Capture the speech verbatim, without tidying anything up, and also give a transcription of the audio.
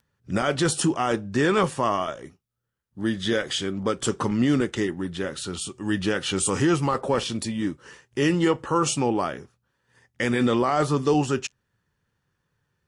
not just to identify rejection, but to communicate rejection. rejection. So here's my question to you. In your personal life and in the lives of those that you